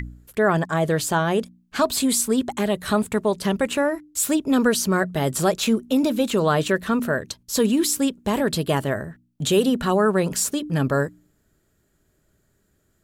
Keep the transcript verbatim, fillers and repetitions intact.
on either side helps you sleep at a comfortable temperature. Sleep Number smart beds let you individualize your comfort so you sleep better together. J D Power ranks Sleep Number